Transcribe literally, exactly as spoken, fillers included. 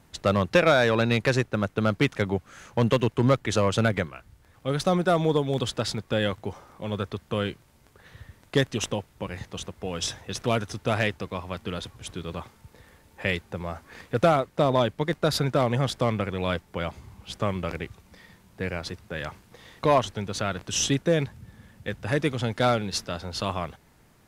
No, terä ei ole niin käsittämättömän pitkä kuin on totuttu mökkisahoissa näkemään. Oikeastaan mitään muuta muutosta tässä nyt ei ole, kun on otettu toi ketjustoppari tuosta pois. Ja sitten laitettu tää heittokahva, että yleensä pystyy tota heittämään. Ja tää, tää laippokin tässä, niin tää on ihan standardilaippo ja standarditerä sitten. Ja kaasutinta säädetty siten, että heti kun sen käynnistää sen sahan,